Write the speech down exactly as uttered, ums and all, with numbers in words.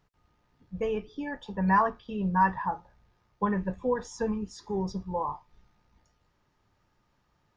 They adhere to the Maliki Madhab, one of the four Sunni schools of law.